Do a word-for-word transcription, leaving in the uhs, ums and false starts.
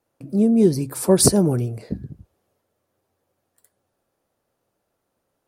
New music for summoning